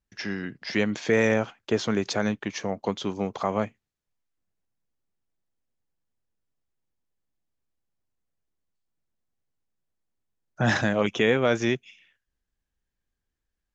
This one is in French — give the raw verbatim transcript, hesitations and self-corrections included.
tu, tu aimes faire? Quels sont les challenges que tu rencontres souvent au travail? Ok, vas-y.